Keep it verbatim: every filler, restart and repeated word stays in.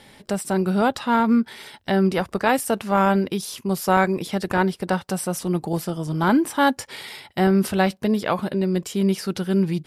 das dann gehört haben, ähm, die auch begeistert waren. Ich muss sagen, ich hätte gar nicht gedacht, dass das so eine große Resonanz hat. Ähm, vielleicht bin ich auch in dem Metier nicht so drin wie